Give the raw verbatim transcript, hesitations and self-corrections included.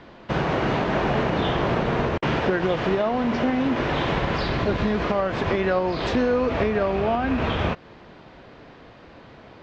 There goes the Owen train. This new car is eight oh two, eight oh one.